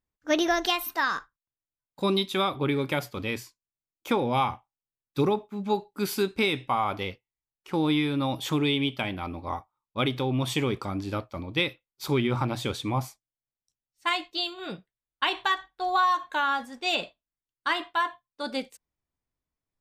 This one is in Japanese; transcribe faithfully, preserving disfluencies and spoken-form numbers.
ゴリゴキャスト。こんにちは、ゴリゴキャストです。今日はドロップボックスペーパーで共有の書類みたいなのが割と面白い感じだったので、そういう話をします。最近 iPad Workers で iPad で